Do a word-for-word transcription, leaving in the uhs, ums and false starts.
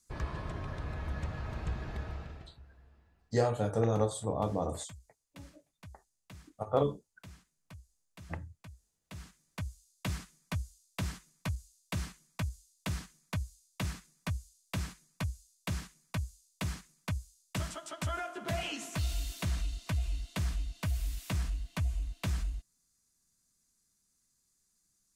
يعرف يعتمد على نفسه لو قعد مع نفسه. أعتقد